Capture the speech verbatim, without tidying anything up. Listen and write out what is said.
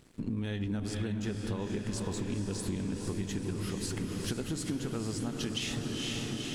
mieli na względzie to, w jaki sposób inwestujemy w powiecie wieruszowskim. Przede wszystkim trzeba zaznaczyć